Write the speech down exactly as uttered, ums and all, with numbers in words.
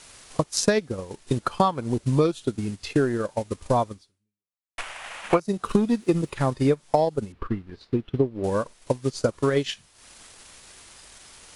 Otsego, in common with most of the interior of the province of New York, was included in the county of Albany previously to the War of the Separation.